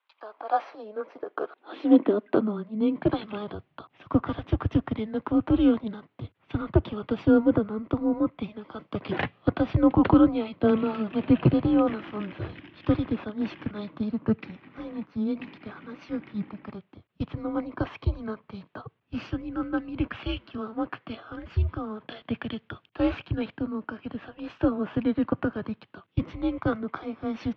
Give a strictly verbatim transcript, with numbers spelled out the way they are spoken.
新しい命だから。初めて会ったのはにねんくらい前だった。そこからちょくちょく連絡を取るようになって、その時私はまだ何とも思っていなかったけど、私の心に開いた穴を埋めてくれるような存在。一人で寂しく泣いている時、毎日家に来て話を聞いてくれて、いつの間にか好きになっていた。一緒に飲んだミルクセーキは甘くて安心感を与えてくれた。大好きな人のおかげで寂しさを忘れることができた。いちねんかんの海外出